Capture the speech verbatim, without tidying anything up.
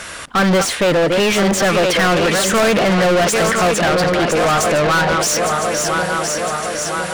On this fatal occasion, several towns were destroyed and no less than twelve thousand people lost their lives.